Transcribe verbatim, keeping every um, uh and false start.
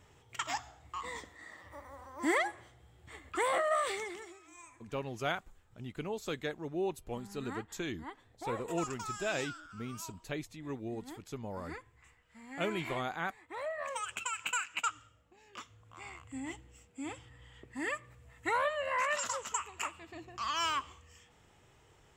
McDonald's app, and you can also get rewards points delivered too, so that ordering today means some tasty rewards for tomorrow. Only via app.